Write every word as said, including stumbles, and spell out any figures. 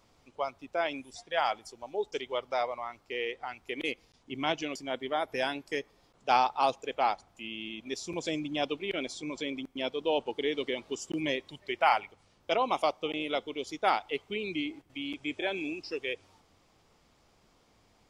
in quantità industriali, insomma molte riguardavano anche, anche me, immagino siano arrivate anche da altre parti. Nessuno si è indignato prima, nessuno si è indignato dopo, credo che è un costume tutto italico, però mi ha fatto venire la curiosità e quindi vi, vi preannuncio che